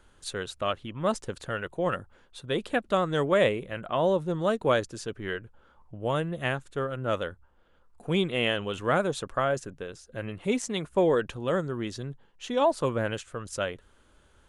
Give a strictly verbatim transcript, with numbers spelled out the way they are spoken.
Officers thought he must have turned a corner, so they kept on their way, and all of them likewise disappeared, one after another. Queen Anne was rather surprised at this, and in hastening forward to learn the reason, she also vanished from sight.